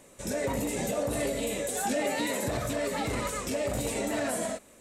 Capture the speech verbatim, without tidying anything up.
Play again, yo, play again, play again, let's play again, play again now.